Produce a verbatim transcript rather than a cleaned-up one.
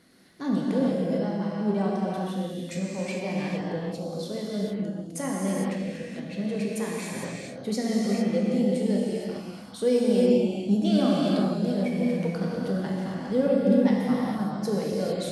那你根本就没办法预料到，就是你之后是在哪里工作，所以说你在的那个城市本身就是暂时的，就相当于不是你的定居的地方，所以你一定要移动，那个时候是不可能就买房的，就是你买房的话，你作为一个